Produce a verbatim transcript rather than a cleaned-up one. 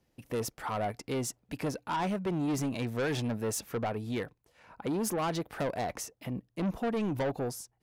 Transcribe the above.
this product is because I have been using a version of this for about a year. I use Logic Pro X, and importing vocals